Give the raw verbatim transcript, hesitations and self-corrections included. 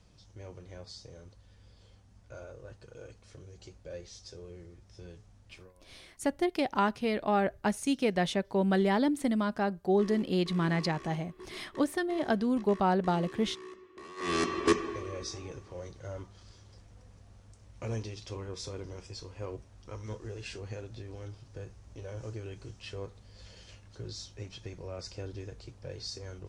Melbourne house sound, uh, like uh, from the kick bass to the drum. सत्तर के आखिर और अस्सी के दशक को मलयालम सिनेमा का गोल्डन एज माना जाता है. उस समय Adoor Gopal Balkrishna. Anyway, so you get the point. Um, I don't do tutorials, so I don't know if this will help. I'm not really sure how to do one, but you know, I'll give it a good shot because heaps of people ask how to do that kick bass sound.